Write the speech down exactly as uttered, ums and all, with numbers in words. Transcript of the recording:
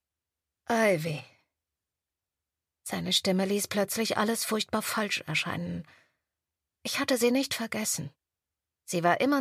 Ivy. Seine Stimme ließ plötzlich alles furchtbar falsch erscheinen. Ich hatte sie nicht vergessen. Sie war immer